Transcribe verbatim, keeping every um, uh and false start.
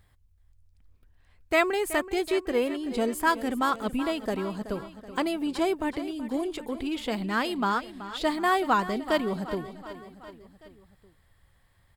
તેમણે સત્યજીત રેની જલસાઘરમાં અભિનય કર્યો હતો અને વિજય ભટ્ટની ગૂંજ ઊઠી શહનાઈમાં શહનાઈ વાદન કર્યું હતું.